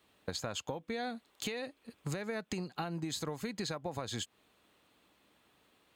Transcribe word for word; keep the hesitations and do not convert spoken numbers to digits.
στα Σκόπια και βέβαια την αντιστροφή της απόφασης